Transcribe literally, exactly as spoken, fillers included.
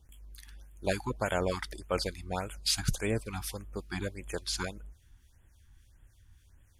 L'aigua per a l'hort i pels animals s'extreia d'una font propera mitjançant